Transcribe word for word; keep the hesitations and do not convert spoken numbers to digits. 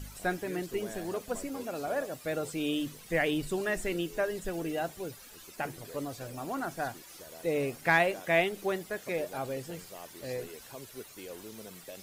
constantemente inseguro, pues sí, mandar a la verga. Pero si te hizo una escenita de inseguridad, pues tampoco no seas mamona. O sea, eh, cae, cae en cuenta que a veces eh,